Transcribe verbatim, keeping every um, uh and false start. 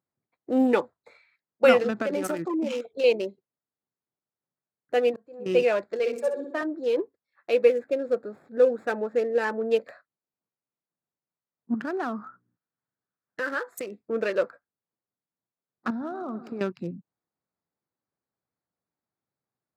No. Bueno, No, me el perdí televisor horrible. también lo tiene. También lo tiene Sí. integrado el televisor, y también hay veces que nosotros lo usamos en la muñeca. ¿Un reloj? Ajá, sí, un reloj. Ah, okey, okey.